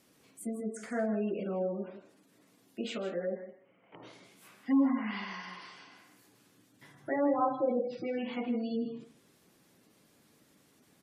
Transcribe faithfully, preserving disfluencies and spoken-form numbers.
Since it's curly, it'll be shorter. We're gonna wash it, it's really heavy.